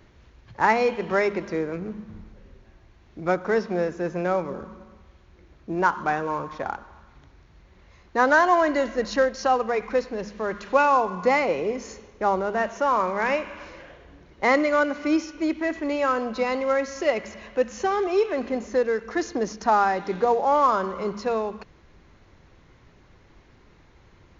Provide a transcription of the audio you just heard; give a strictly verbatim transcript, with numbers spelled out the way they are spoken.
I hate to break it to them, but Christmas isn't over. Not by a long shot. Now, not only does the church celebrate Christmas for twelve days, y'all know that song, right? Ending on the Feast of the Epiphany on January sixth, but some even consider Christmastide to go on until